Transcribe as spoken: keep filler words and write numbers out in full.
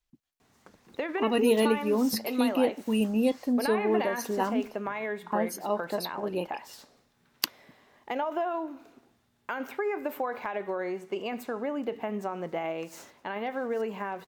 Aber die Religionskriege ruinierten sowohl das Land als auch das Projekt. And although on three of the four categories, the answer really depends on the day, and I never really have